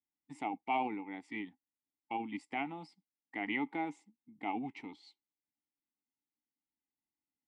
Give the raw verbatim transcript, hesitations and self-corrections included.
Sao Paulo, Brasil. Paulistanos, cariocas, gauchos.